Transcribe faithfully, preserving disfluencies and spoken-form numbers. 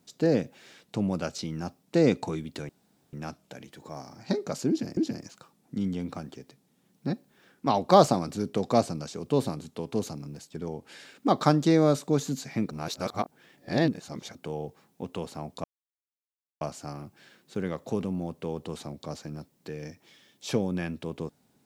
して友達になって恋人になったりとか変化するじゃないですか、人間関係ってね。まあお母さんはずっとお母さんだしお父さんはずっとお父さんなんですけど、まあ関係は少しずつ変化なしたか、えー、サムシャとお父さんお母さん、それが子供とお父さんお母さんになって少年とお父